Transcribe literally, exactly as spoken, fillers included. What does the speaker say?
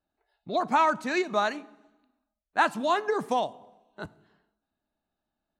More power to you, buddy. That's wonderful.